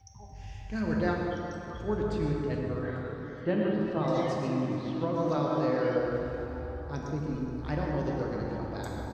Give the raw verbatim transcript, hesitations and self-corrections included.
God, we're down four to two at Denver. Denver's a solid team. We struggled out there. I'm thinking, I don't know that they're going to come back.